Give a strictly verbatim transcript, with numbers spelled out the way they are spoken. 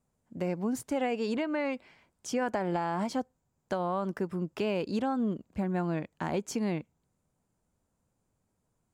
네, 몬스테라에게 이름을 지어달라 하셨던 그 분께 이런 별명을, 아, 애칭을